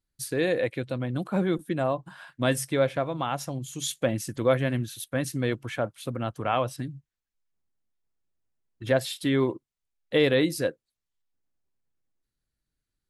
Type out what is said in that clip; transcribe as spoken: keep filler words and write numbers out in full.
Você é que eu também nunca vi o final, mas que eu achava massa, um suspense. Tu gosta de anime de suspense, meio puxado pro sobrenatural, assim? Já assistiu Erased?